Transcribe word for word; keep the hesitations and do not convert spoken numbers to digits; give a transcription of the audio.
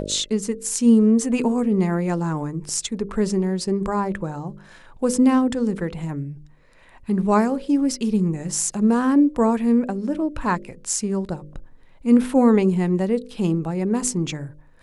Such as it seems the ordinary allowance to the prisoners in Bridewell was now delivered him, and while he was eating this, a man brought him a little packet sealed up, informing him that it came by a messenger,